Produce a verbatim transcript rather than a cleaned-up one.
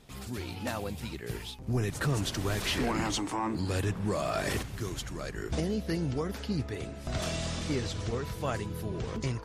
Free now in theaters. When it comes to action, you want to have some fun? Let it ride. Ghost Rider. Anything worth keeping is worth fighting for.